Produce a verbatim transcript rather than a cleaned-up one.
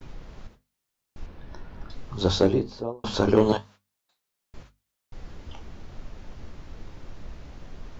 Засолить сало соленое.